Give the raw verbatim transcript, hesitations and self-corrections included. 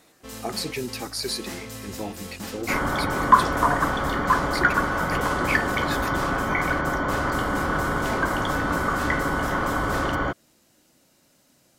Oxygen toxicity involving convulsions becomes apparent when oxygen concentration is too high.